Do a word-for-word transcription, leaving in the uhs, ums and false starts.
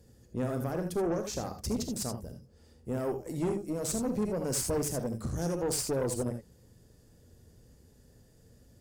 You know, invite them to a workshop. Teach them something. You know, you you know, so many people in this place have incredible skills when it